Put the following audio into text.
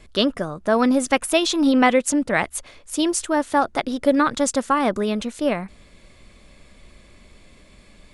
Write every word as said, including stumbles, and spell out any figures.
Ginkle, though in his vexation he muttered some threats, seems to have felt that he could not justifiably interfere.